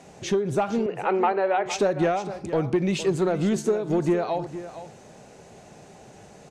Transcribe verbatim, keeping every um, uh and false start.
schönen Sachen an meiner Werkstatt, ja, und bin nicht in so einer Wüste, wo dir auch